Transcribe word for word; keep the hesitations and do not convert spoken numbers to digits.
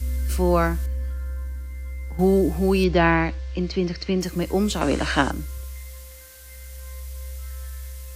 voor hoe, hoe je daar in twintig twintig mee om zou willen gaan.